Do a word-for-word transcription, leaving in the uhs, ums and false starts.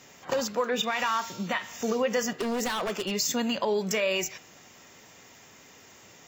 those borders right off. That fluid doesn't ooze out like it used to in the old days.